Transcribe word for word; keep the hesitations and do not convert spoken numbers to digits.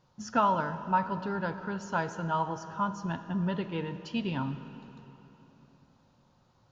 Scholar Michael Dirda criticized the novel's consummate and mitigated tedium.